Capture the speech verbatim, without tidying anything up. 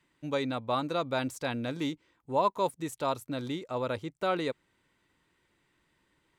ಮುಂಬೈನ Bandra ಬ್ಯಾಂಡ್ಸ್ಟ್ಯಾಂಡ್ನಲ್ಲಿ walk of the ಸ್ಟಾರ್ಸ್ನಲ್ಲಿ ಅವರ ಹಿತ್ತಾಳೆಯ